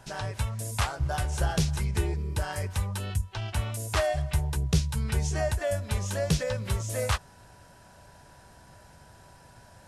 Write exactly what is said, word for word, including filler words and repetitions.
night and on Saturday night. Me say them, me say them, me say.